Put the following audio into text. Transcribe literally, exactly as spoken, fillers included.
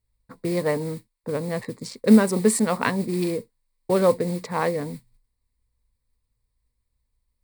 Bären. Bologna fühlt sich immer so ein bisschen auch an wie Urlaub in Italien.